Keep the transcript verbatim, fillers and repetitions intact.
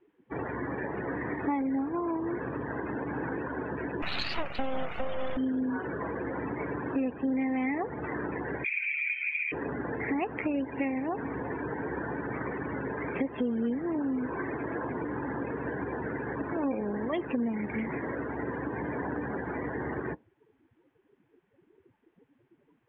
Hello. Looking around? Hi, pretty girl. Look at you. Oh, what's the matter?